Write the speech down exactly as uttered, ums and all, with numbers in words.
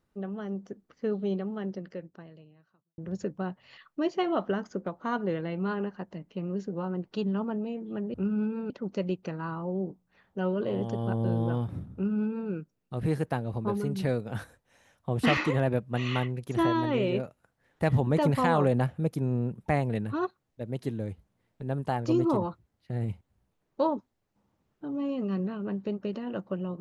น้ำมันจะคือมีน้ำมันจนเกินไปอะไรเงี้ยค่ะมันรู้สึกว่าไม่ใช่แบบรักสุขภาพหรืออะไรมากนะคะแต่เพียงรู้สึกว่ามันกินแล้วมันไม่มันไม่อืมถูกจริตกับเราเราก็เลอ๋อยรู้สึกว่าเออแบบอืมเอาพี่คือต่างกับผมแบบพอมัน สิ้นเชิงอะผมชอบกินอะไรแบบมันๆกินใชไขมันเยอะ่ๆแต่ผมไม่แต่กินพอแบบข้าวเลยนะไม่กินแป้งเลยนะฮะแบบไม่กินเลยน้ำตาลจริงเหรอก็ไม่กินใช่ โอ้ทำไมอย่างนั้นอ่ะมันเป็นไปได้เหรอคนเรา